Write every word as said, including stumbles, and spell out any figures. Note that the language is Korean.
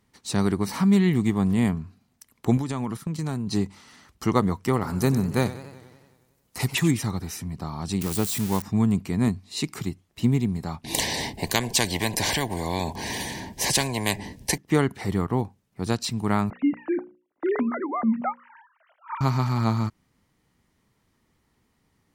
자, 그리고 삼일육이 번님, 본부장으로 승진한 지 불과 몇 개월 안 됐는데 대표이사가 됐습니다. 아직 여자친구와 부모님께는 시크릿, 비밀입니다. 깜짝 이벤트 하려고요. 사장님의 특별 배려로 여자친구랑 하하하하